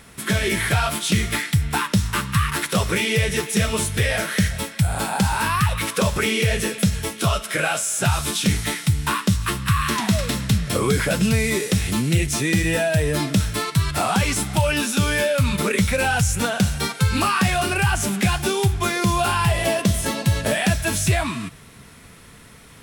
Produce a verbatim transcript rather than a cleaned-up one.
И хавчик. Кто приедет, тем успех. Кто приедет, тот красавчик. Выходные не теряем, а используем прекрасно. Май он раз в году бывает. Это всем